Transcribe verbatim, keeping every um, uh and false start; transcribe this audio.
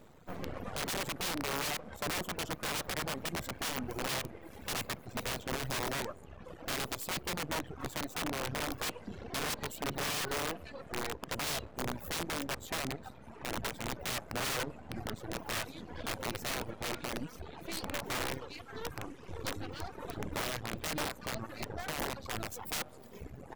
No se pueden volar, son los supositores, por ejemplo, no se pueden volar las participaciones de agua. Pero lo que sí estamos visualizando es la posibilidad de dar un fondo de inversiones a los inversionistas privados, a los inversionistas autorizados de todo el país, con las ventanas, con las instituciones, con las A F A P,